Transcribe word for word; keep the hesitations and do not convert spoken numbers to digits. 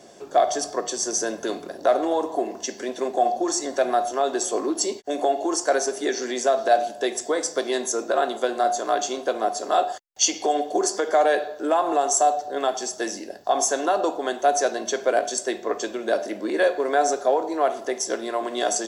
ca acest proces să se întâmple. Dar nu oricum, ci printr-un concurs internațional de soluții, un concurs care să fie jurizat de arhitecți cu experiență de la nivel național și internațional și concurs pe care l-am lansat în aceste zile. Am semnat documentația de începere a acestei proceduri de atribuire, urmează ca Ordinul Arhitecților din România să